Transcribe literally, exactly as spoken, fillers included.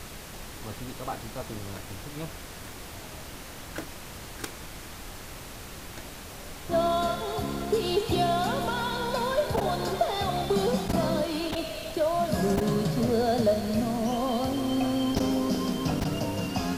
Mời quý vị các bạn chúng ta cùng thưởng thức nhé. Thì chờ bao nỗi buồn theo bước đời, cho dù chưa lần nói